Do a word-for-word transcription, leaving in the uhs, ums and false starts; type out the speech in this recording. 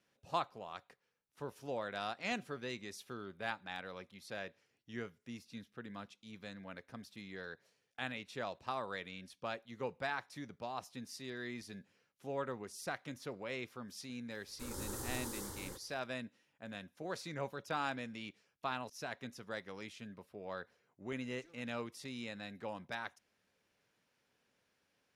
puck luck for Florida and for Vegas for that matter. Like you said, you have these teams pretty much even when it comes to your N H L power ratings. But you go back to the Boston series, and Florida was seconds away from seeing their season end in Game seven and then forcing overtime in the final seconds of regulation before winning it in O T and then going back